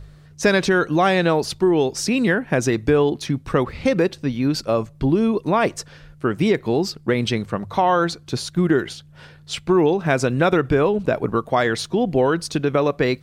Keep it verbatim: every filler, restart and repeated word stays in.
Senator Lionel Spruill Senior has a bill to prohibit the use of blue lights for vehicles ranging from cars to scooters. Spruill has another bill that would require school boards to develop a